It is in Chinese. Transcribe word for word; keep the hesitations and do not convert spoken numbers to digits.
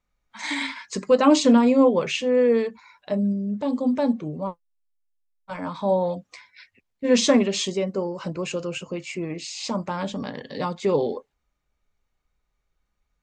只不过当时呢，因为我是嗯半工半读嘛，啊，然后就是剩余的时间都很多时候都是会去上班什么，然后就